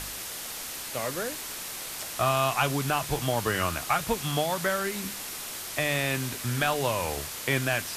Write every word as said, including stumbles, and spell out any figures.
Starberry? Uh, I would not put Marbury on there. I put Marbury and Mellow in that